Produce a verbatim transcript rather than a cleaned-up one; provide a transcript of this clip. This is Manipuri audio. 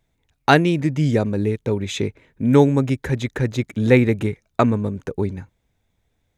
ꯑꯅꯤꯗꯨꯗꯤ ꯌꯥꯝꯃꯜꯂꯦ ꯇꯧꯔꯤꯁꯦ ꯅꯣꯡꯃꯒꯤ ꯈꯖꯤꯛ ꯈꯖꯤꯛ ꯂꯩꯔꯒꯦ ꯑꯃꯃꯝꯇ ꯑꯣꯏꯅ꯫